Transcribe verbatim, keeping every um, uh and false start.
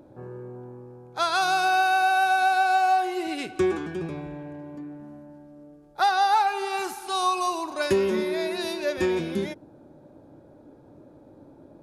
Ay, ay, es solo un rey.